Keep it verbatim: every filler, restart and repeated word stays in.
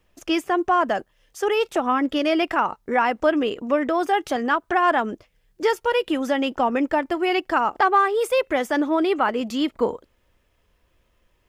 के संपादक सुरेश चौहान के ने लिखा, रायपुर में बुलडोजर चलना प्रारंभ, जिस पर एक यूजर ने कमेंट करते हुए लिखा, तबाही से प्रसन्न होने वाले जीव को